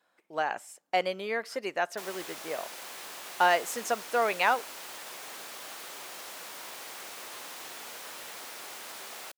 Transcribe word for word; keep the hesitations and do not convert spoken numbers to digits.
less. And in New York City, that's a really big deal. Uh, since I'm throwing out